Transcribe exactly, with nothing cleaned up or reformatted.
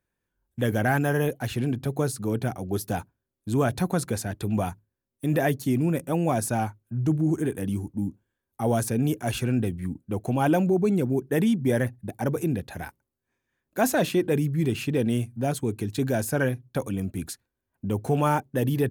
daga ranar ashirin da takwas ga watan Agusta zuwa takwas ga Satumba, inda ake nuna 'yan wasa dubu huɗu da ɗari huɗu a wasanni ashirin da biyu da kuma lambobin yabo ɗari biyar da arba'in da tara. Ƙasashe ɗari biyu da shida ne za su wakilci gasar ta Olympics da kuma ɗari da